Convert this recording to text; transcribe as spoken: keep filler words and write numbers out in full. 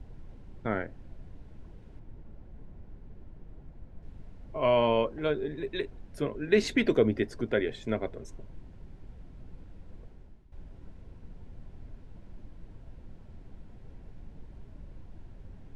はい。ああ、らレ、レ、その、レシピとか見て作ったりはしなかったんですか？